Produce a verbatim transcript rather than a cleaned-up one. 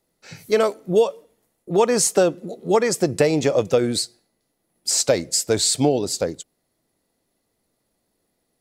You know, what what is the what is the danger of those states, those smaller states?